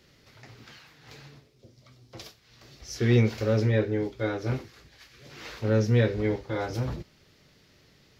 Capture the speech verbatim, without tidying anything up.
Свинг, размер не указан. Размер не указан.